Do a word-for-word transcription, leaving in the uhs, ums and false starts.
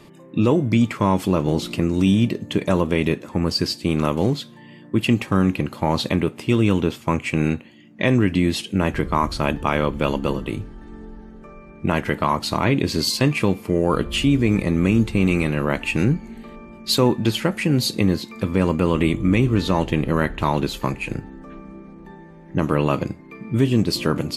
Low B twelve levels can lead to elevated homocysteine levels, which in turn can cause endothelial dysfunction and reduced nitric oxide bioavailability. Nitric oxide is essential for achieving and maintaining an erection, so disruptions in its availability may result in erectile dysfunction. Number eleven. Vision disturbance.